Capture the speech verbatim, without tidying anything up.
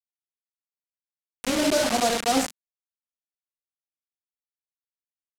number हमारे पास